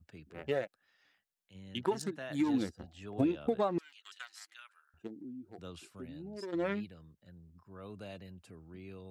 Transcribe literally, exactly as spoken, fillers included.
예. 이것을 이용해서 공포감을 조장하는 의혹, 음모론을